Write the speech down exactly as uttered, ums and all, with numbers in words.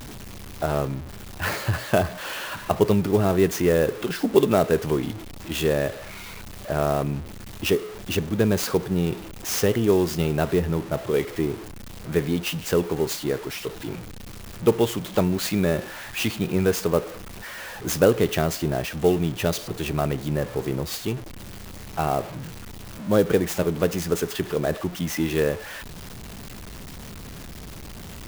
Um, a potom druhá věc je trošku podobná té tvojí, že, um, že, že budeme schopni seriózněji naběhnout na projekty ve větší celkovosti jakožto tým. Doposud tam musíme všichni investovat z velké části náš volný čas, protože máme jiné povinnosti. A moje predikce na rok dvetisícdvadsaťtri pro Mad Cookies je, že